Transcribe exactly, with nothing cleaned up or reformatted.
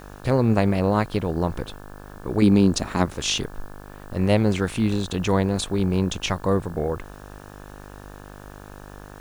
Tell them they may like it or lump it, but we mean to have the ship, and them as refuses to join us we mean to chuck overboard.